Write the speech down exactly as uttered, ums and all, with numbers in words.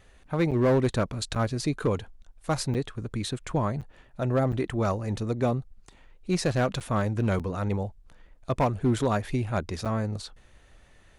Having rolled it up as tight as he could, fastened it with a piece of twine, and rammed it well into the gun, he set out to find the noble animal, upon whose life he had designs.